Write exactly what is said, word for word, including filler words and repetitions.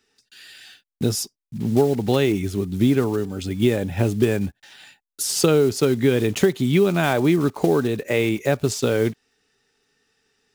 This World Ablaze with Veto Rumors again has been so, so good. And Tricky, you and I, we recorded a episode